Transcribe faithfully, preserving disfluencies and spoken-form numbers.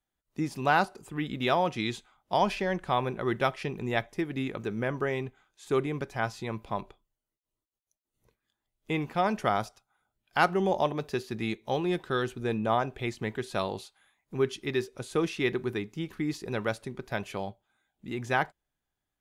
These last three etiologies all share in common a reduction in the activity of the membrane sodium-potassium pump. In contrast, abnormal automaticity only occurs within non-pacemaker cells, in which it is associated with a decrease in the resting potential, the exact